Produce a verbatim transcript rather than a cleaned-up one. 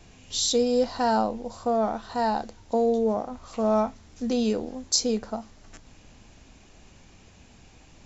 She held her head over her live cheek.